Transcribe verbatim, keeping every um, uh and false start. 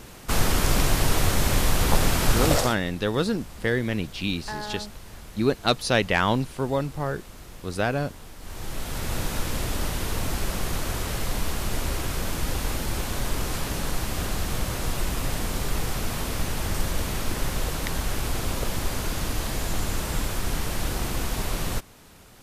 Really fun, and there wasn't very many G's. It's uh, just you went upside down for one part. Was that it?